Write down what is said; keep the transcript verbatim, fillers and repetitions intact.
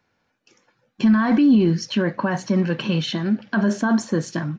Can I be used to request invocation of a subsystem